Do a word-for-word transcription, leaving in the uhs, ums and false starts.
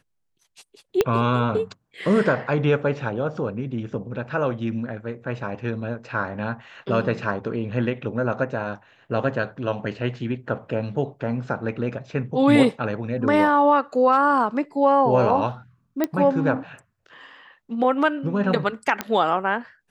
อ่าเออแต่ไอเดียไฟฉายยอดส่วนนี่ดีสมมติว่าถ้าเรายืมไอไฟไฟฉายเธอมาฉายนะเราอืมจะฉายตัวเองให้เล็กลงแล้วเราก็จะเราก็จะลองไปใช้ชีวิตกับแก๊งพวกแก๊งสัตว์เล็กๆอ่ะเช่นพวกอุ้ยมดอะไรพวกเนี้ยดูอ่ะไม่เอาอ่ะกลัวไม่กลัวเหรอกลัวเหรอไม่กลัวไม่คือแบบมดมันรู้ไหมทำ เดี๋ยวมันกัดหัวเรานะ